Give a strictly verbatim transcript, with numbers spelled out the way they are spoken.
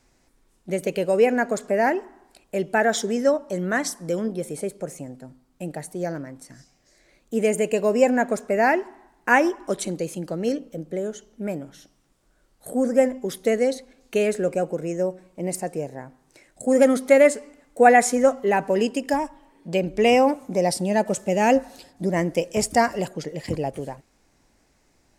Desde que gobierna Cospedal, el paro ha subido en más de un dieciséis por ciento en Castilla-La Mancha. Y desde que gobierna Cospedal hay ochenta y cinco mil empleos menos. Juzguen ustedes qué es lo que ha ocurrido en esta tierra. Juzguen ustedes cuál ha sido la política de empleo de la señora Cospedal durante esta legislatura.